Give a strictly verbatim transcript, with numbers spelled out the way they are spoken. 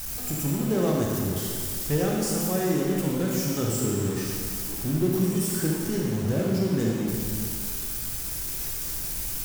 tutumu devam ettirir. Peyami Safa'ya yanıt olarak şunları söylüyor. bin dokuz yüz kırk bir modern cümleleri